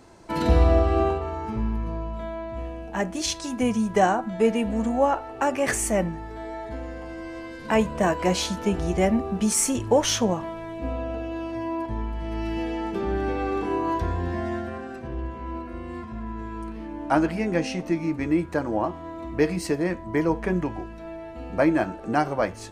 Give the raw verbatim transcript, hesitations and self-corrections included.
Adiskideri da bere burua agertzen. Aita Gaxitegiren bizi osoa. Adrien Gaxitegi beneitanoa berriz ere beloken dugu. Baina narbaitz